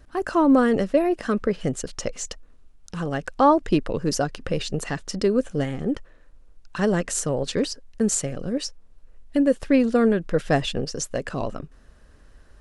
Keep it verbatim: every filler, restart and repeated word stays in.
I call mine a very comprehensive taste. I like all people whose occupations have to do with land. I like soldiers and sailors, and the three learned professions, as they call them.